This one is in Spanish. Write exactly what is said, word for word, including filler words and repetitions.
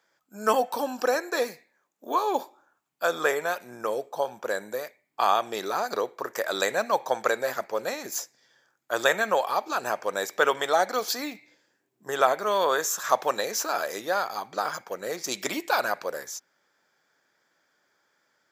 No comprende. Wow. Elena no comprende a Milagro porque Elena no comprende japonés. Elena no habla en japonés, pero Milagro sí. Milagro es japonesa. Ella habla japonés y grita en japonés.